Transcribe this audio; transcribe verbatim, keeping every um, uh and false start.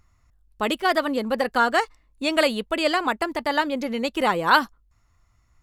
படிக்காதவன் என்பதற்காக எங்களை இப்படியெல்லாம் மட்டம் தட்டலாம் என்று நினைக்கிறாயா?